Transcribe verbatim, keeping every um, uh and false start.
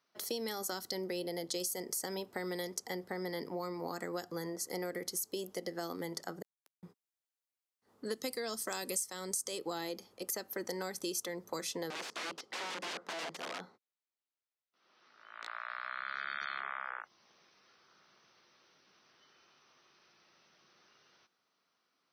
Females often breed in adjacent semi-permanent and permanent warm water wetlands in order to speed the development of their young. The pickerel frog is found statewide, except for the northeastern portion of the state and Upper Peninsula.